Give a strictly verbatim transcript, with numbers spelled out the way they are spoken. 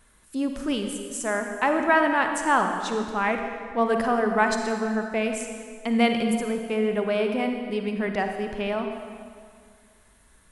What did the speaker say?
"If you please, sir, I would rather not tell," she replied, while the color rushed over her face, and then instantly faded away again, leaving her deathly pale.